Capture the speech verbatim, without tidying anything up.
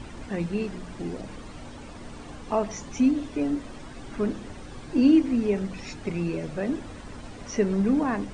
vor. Als Zeichen von ewigem Streben zum nur an